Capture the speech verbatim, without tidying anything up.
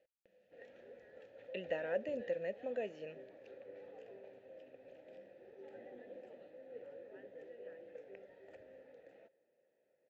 эльдорадо интернет-магазин.